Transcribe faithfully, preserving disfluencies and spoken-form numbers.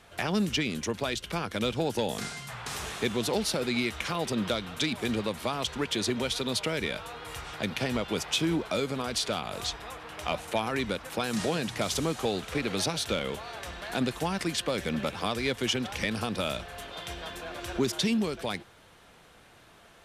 Alan Jeans replaced Parkin at Hawthorn. It was also the year Carlton dug deep into the vast riches in Western Australia and came up with two overnight stars, a fiery but flamboyant customer called Peter Vizasto and the quietly spoken but highly efficient Ken Hunter. With teamwork like